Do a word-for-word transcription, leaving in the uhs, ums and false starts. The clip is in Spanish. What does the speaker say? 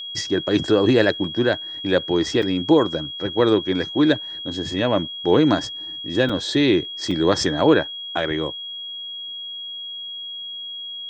si al país todavía la cultura y la poesía le importan. Recuerdo que en la escuela nos enseñaban poemas. Ya no sé si lo hacen ahora, agregó.